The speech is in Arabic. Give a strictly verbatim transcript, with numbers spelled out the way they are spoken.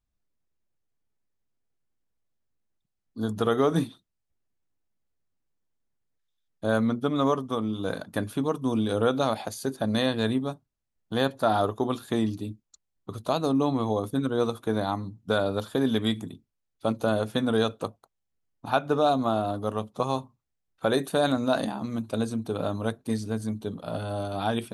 للدرجة دي؟ آه، من ضمن برضو ال... كان في برضو الرياضة حسيتها إن هي غريبة، اللي هي بتاع ركوب الخيل دي. فكنت قاعد أقول لهم هو فين الرياضة في كده يا عم؟ ده ده الخيل اللي بيجري، فأنت فين رياضتك؟ لحد بقى ما جربتها، فلقيت فعلا لا يا عم، أنت لازم تبقى مركز، لازم تبقى عارف